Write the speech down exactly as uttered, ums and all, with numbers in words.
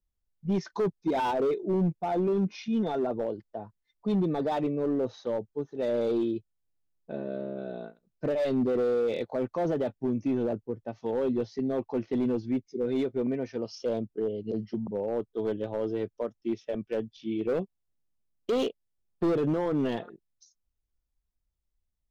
di scoppiare un palloncino alla volta. Quindi magari, non lo so, potrei eh, prendere qualcosa di appuntito dal portafoglio, se no il coltellino svizzero che io più o meno ce l'ho sempre nel giubbotto, quelle cose che porti sempre a giro, e per non